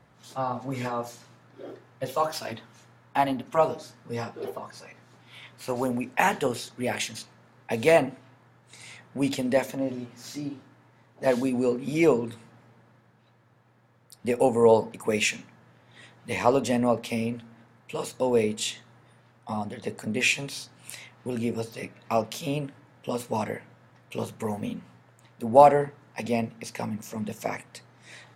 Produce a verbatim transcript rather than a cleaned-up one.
uh, we have ethoxide, and in the products we have ethoxide. So when we add those reactions, again, we can definitely see that we will yield the overall equation. The halogenoalkane plus OH under the conditions will give us the alkene plus water plus bromine. The water, again, is coming from the fact